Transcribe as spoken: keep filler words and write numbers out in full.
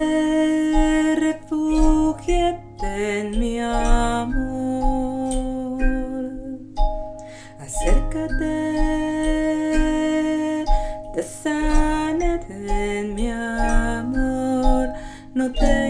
Refúgiate en mi amor, acércate, desánate en mi amor, no te